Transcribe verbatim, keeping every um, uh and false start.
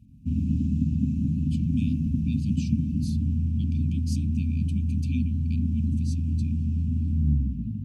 Two men, both insureds, report accepting into a container at a rental facility.